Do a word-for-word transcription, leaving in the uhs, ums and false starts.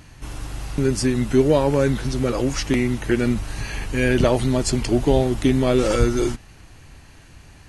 Wenn Sie im Büro arbeiten, können Sie mal aufstehen, können äh, laufen mal zum Drucker, gehen mal... Äh,